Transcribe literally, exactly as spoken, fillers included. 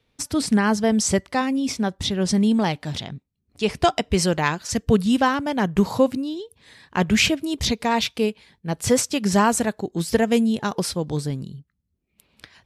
s názvem Setkání s nadpřirozeným lékařem. V těchto epizodách se podíváme na duchovní a duševní překážky na cestě k zázraku uzdravení a osvobození.